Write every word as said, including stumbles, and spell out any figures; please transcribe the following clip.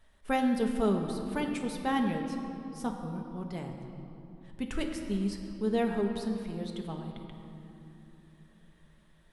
Friends or foes, French or Spaniards, succour or death, betwixt these will their hopes and fears divided.